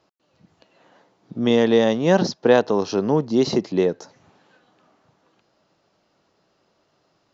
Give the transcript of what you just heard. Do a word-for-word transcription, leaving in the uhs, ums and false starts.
миллионер спрятал жену десять лет